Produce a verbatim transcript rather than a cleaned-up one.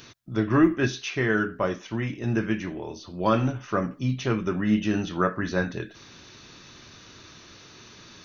The group is chaired by three individuals, one from each of the regions represented.